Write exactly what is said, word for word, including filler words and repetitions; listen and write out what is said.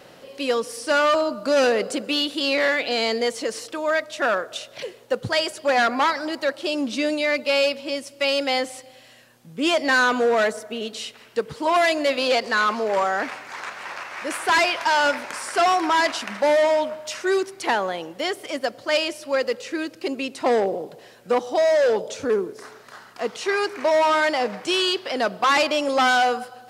It feels so good to be here in this historic church, the place where Martin Luther King Junior gave his famous Vietnam War speech, deploring the Vietnam War, the site of so much bold truth-telling. This is a place where the truth can be told, the whole truth, a truth born of deep and abiding love